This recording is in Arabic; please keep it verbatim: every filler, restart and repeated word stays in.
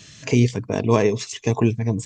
كيفك بقى اللي هو ايه، اوصف لي كده كل حاجه